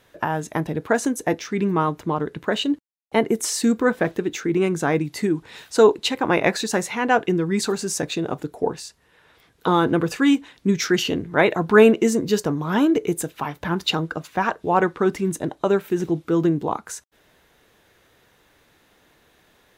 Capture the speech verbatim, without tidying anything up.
as antidepressants at treating mild to moderate depression, and it's super effective at treating anxiety too. So check out my exercise handout in the resources section of the course. Uh, number three, nutrition, right? Our brain isn't just a mind, it's a five pound chunk of fat, water, proteins, and other physical building blocks.